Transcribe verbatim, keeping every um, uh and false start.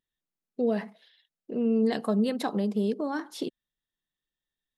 Uầy, ừm, lại còn nghiêm trọng đến thế cơ á? Chị